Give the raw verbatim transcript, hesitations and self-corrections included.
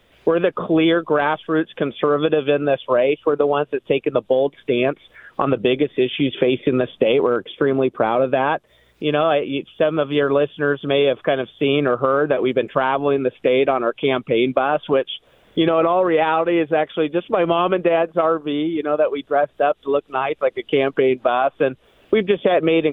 We're the clear grassroots conservative in this race. We're the ones that taken the bold stance on the biggest issues facing the state. We're extremely proud of that. You know, I, some of your listeners may have kind of seen or heard that we've been traveling the state on our campaign bus, which, you know, in all reality is actually just my mom and dad's R V, you know, that we dressed up to look nice like a campaign bus. And we've just had made